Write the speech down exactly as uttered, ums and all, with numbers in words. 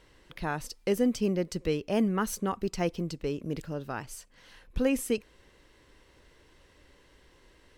Podcast is intended to be and must not be taken to be medical advice. Please seek